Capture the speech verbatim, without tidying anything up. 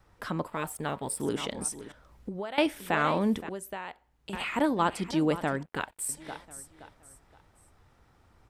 come across novel solutions. What I found was that it had a lot to do with our guts.